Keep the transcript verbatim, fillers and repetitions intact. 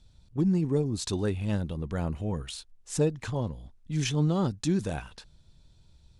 When they rose to lay hand on the brown horse, said Conall, "You shall not do that."